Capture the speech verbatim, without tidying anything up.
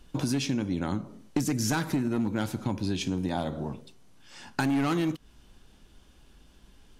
composition of Iran is exactly the demographic composition of the Arab world. And Iranian